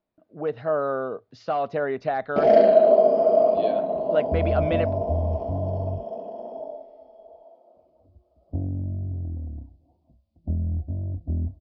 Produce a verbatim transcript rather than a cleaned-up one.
with her solitary attacker. Yeah. Like maybe a minute.